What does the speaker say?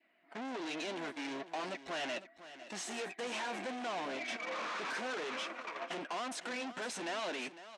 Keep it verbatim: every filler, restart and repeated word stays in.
grueling interview on the planet to see if they have the knowledge, the courage, and on-screen personality